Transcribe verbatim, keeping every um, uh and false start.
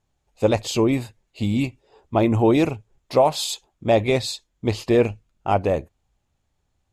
Ddyletswydd, hi, mae'n hwyr, dros, megis, milltir, adeg.